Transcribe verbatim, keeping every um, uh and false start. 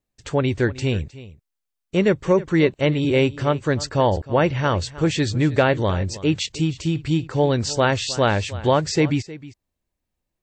twenty thirteen. Inappropriate N E A conference call, White House pushes new guidelines, H T T P colon slash slash blogsabi